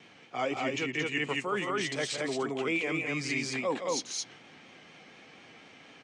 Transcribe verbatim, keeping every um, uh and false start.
Uh, if, you, uh, if, you, if, you, if you prefer, you can just text in the word K M B Z coats.